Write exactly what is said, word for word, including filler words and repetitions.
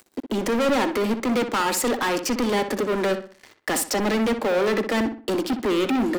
ഇതുവരെ അദ്ദേഹത്തിന്റെ പാഴ്സൽ അയച്ചിട്ടില്ലാത്തത് കൊണ്ട് കസ്റ്റമറിന്റെ കോൾ എടുക്കാൻ എനിക്ക് പേടിയുണ്ട്.